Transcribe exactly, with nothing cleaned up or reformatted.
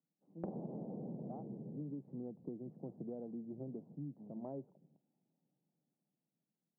tá? De investimento que a gente considera ali de renda fixa, mais